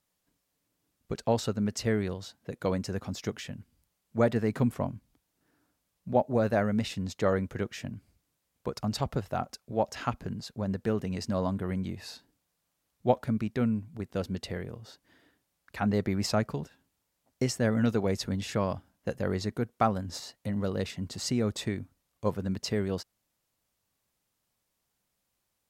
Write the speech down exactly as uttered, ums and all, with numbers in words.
but also the materials that go into the construction. Where do they come from? What were their emissions during production? But on top of that, what happens when the building is no longer in use? What can be done with those materials? Can they be recycled? Is there another way to ensure that there is a good balance in relation to C O two over the materials?